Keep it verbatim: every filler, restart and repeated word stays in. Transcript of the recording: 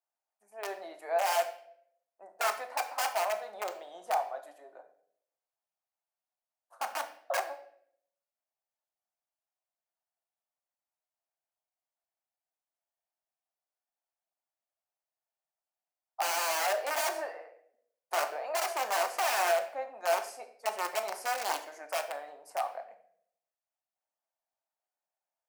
就是你觉得他，你对，就他他好像对你有影响吗？就觉得，啊、呃，应该是，对对，应该是聊下来跟你的心，就是跟你心理就是造成影响，感觉。